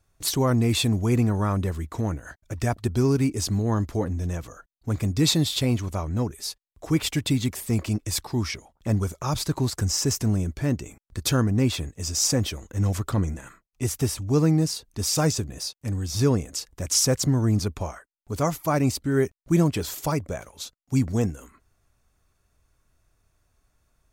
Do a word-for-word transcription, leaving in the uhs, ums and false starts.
To our nation waiting around every corner, adaptability is more important than ever. When conditions change without notice, quick strategic thinking is crucial. And with obstacles consistently impending, determination is essential in overcoming them. It's this willingness, decisiveness, and resilience that sets Marines apart. With our fighting spirit, we don't just fight battles, we win them.